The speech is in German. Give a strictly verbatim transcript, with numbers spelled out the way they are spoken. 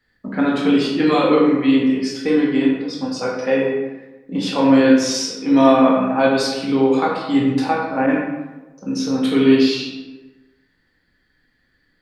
Man kann natürlich immer irgendwie in die Extreme gehen, dass man sagt: „Hey, ich haue mir jetzt immer 'n halbes Kilo Hack jeden Tag rein.“ Dann ist das natürlich